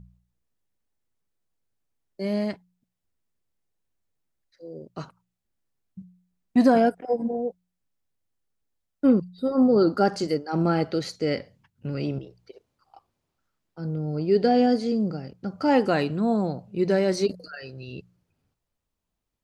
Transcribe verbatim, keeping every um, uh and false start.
ね。そう。あ、ユダヤ教も、うん、それはもうガチで名前としての意味っていう。あの、ユダヤ人街、海外のユダヤ人街に